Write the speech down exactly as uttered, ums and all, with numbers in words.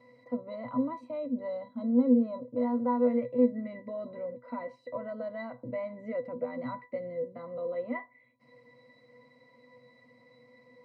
Tabii ama şeydi, hani, ne bileyim, biraz daha böyle İzmir, Bodrum, Kaş oralara benziyor tabii, hani, Akdeniz'den dolayı.